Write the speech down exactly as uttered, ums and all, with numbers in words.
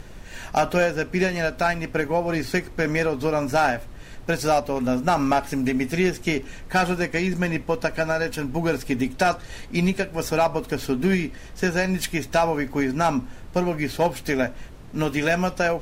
А тоа е запирање на тајни преговори со екс-премиерот Зоран Заев. Председателот на ЗНАМ Максим Димитриевски кажа дека измени по така наречен бугарски диктат и никаква соработка со ДУИ се заеднички ставови кои ЗНАМ прво ги соопштиле, но дилемата е